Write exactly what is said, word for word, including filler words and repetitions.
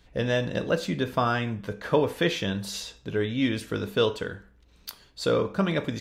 And then it lets you define the coefficients that are used for the filter. So coming up with these